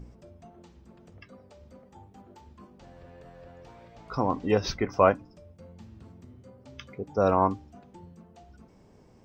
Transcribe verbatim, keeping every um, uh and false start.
Come on, yes, good fight. Get that on.